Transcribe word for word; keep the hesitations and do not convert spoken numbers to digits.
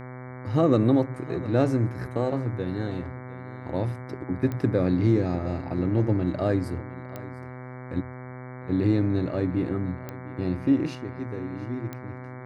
هذا النمط لازم تختاره بعناية، عرفت؟ وتتبع اللي هي على نظم الايزو، اللي هي من الاي بي ام. يعني في اشياء كذا يجبيلك انك